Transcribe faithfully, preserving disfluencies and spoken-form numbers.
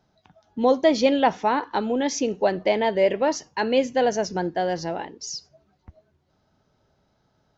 Molta gent la fa amb una cinquantena d'herbes a més de les esmentades abans.